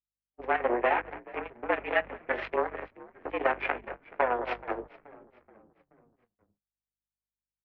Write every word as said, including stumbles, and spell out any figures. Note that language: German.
Bei den Werken sind immer wieder Diskussionen, die Landschaft